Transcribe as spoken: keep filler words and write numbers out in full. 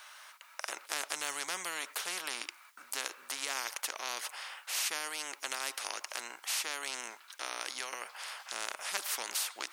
And, and I remember it clearly, the the act of sharing an iPod and sharing uh, your uh, headphones with